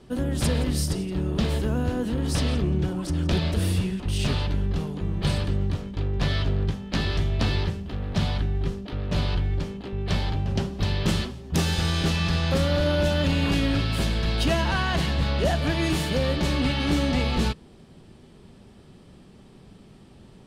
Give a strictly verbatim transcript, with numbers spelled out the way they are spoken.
Others thirsty with others, who knows what the future holds. Oh, you've got everything you need.